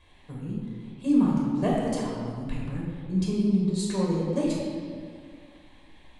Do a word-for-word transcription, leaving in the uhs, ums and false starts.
He might have left the tower on the paper, intending to destroy it later.